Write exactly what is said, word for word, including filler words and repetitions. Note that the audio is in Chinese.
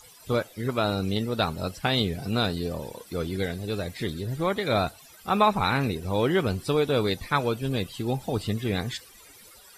对，日本民主党的参议员呢，有有一个人他就在质疑，他说这个安保法案里头，日本自卫队为他国军队提供后勤支援，